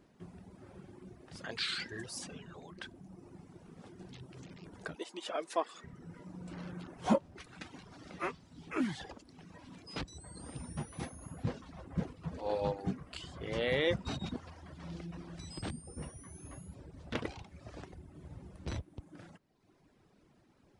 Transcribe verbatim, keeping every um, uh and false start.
Das ist ein Schlüsselnot. Kann ich nicht einfach... Okay.